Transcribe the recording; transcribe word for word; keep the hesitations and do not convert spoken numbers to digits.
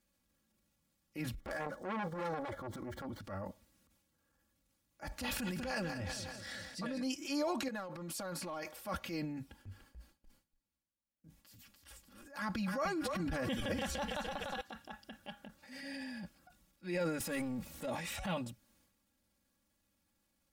is better. All of the other records that we've talked about are definitely better than this. I mean, the Eorgan album sounds like fucking Abbey Road compared to this. The other thing that I found